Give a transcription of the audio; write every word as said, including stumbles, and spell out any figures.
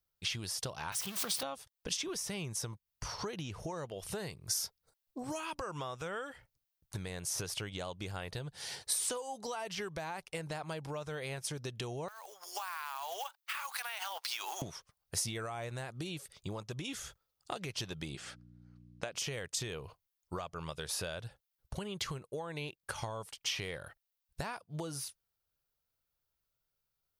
She was still asking for stuff, but she was saying some pretty horrible things. "Robber, Mother!" the man's sister yelled behind him. "So glad you're back and that my brother answered the door. Wow! How can I help you?" "Ooh, I see your eye in that beef. You want the beef? I'll get you the beef. That chair, too," Robber Mother said, pointing to an ornate carved chair. That was